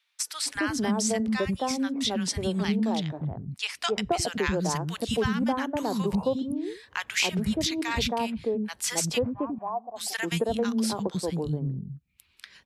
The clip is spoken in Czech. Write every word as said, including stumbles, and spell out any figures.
s názvem Setkání s nadpřirozeným lékařem. V těchto epizodách se podíváme na duchovní a duševní překážky na cestě k uzdravení a osvobození.